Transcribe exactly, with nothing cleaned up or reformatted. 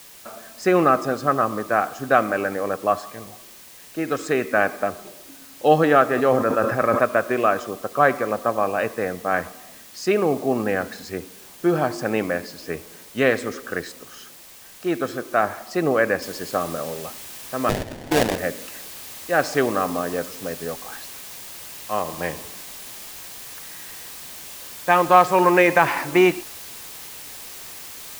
Siunaat sen sanan, mitä sydämelleni olet laskenut. Kiitos siitä, että ohjaat ja johdatat, Herra, tätä tilaisuutta kaikella tavalla eteenpäin. Sinun kunniaksesi, pyhässä nimessäsi, Jeesus Kristus. Kiitos, että sinun edessäsi saamme olla. Tämä pieni hetki. Jää siunaamaan, Jeesus, meitä jokaista. Aamen. Tämä on taas ollut niitä viikkoja.